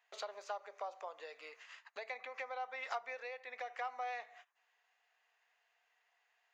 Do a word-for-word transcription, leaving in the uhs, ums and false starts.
Service आपके पास पहुंच जाएगी। लेकिन क्योंकि मेरा अभी अभी रेट इनका कम है